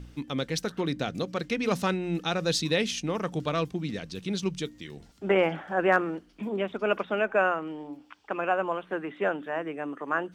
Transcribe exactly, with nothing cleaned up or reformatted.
amb aquesta actualitat, no? Per què Vilafant ara decideix, no, recuperar el pubillatge? Quin és l'objectiu? Bé, aviam, jo soc una persona que, que m'agrada molt les tradicions, eh, diguem, romàntiques,